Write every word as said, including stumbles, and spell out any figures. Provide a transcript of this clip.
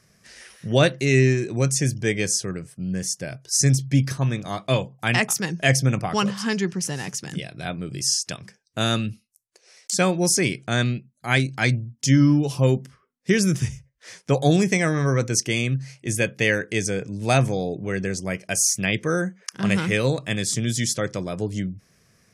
What is what's his biggest sort of misstep since becoming oh I X-Men X-Men Apocalypse one hundred percent X-Men. Yeah, that movie stunk. Um, so we'll see. Um, I I do hope. Here's the thing. The only thing I remember about this game is that there is a level where there's like a sniper on uh-huh. a hill, and as soon as you start the level, you